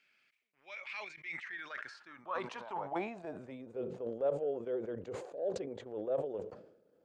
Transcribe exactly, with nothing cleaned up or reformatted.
What, how is he being treated like a student? Well, it's just the way that the, the, the level, they're, they're defaulting to a level of